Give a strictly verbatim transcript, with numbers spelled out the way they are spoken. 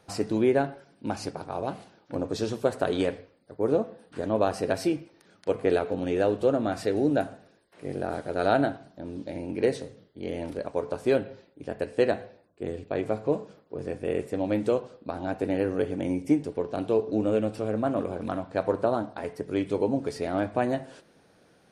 se tuviera, más se pagaba. Bueno, pues eso fue hasta ayer, ¿de acuerdo? Ya no va a ser así, porque la comunidad autónoma segunda, que es la catalana, en, en ingreso y en aportación, y la tercera, que es el País Vasco, pues desde este momento van a tener un régimen distinto. Por tanto, uno de nuestros hermanos, los hermanos que aportaban a este proyecto común que se llama España,